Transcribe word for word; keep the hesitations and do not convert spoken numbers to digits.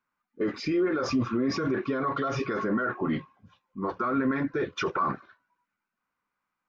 Exhibe las influencias de piano clásicas de Mercury, notablemente Chopin.